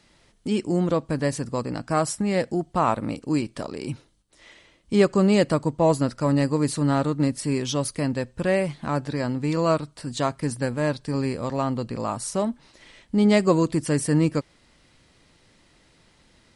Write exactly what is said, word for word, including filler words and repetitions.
i umro pedeset godina kasnije u Parmi u Italiji. Iako nije tako poznat kao njegovi sunarodnici Josquin des Prez, Adrian Villard, Jacques Devert ili Orlando di Lasso, ni njegov uticaj se nikako